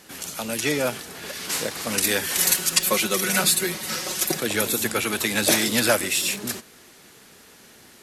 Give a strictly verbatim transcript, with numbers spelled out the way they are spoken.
A nadzieja, jak pan wie, tworzy dobry nastrój. Chodzi o to tylko, żeby tej nadziei nie zawieść.